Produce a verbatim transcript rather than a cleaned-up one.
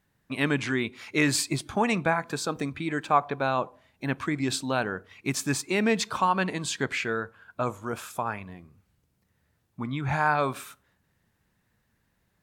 imagery is, is pointing back to something Peter talked about in a previous letter. It's this image common in Scripture of refining. When you have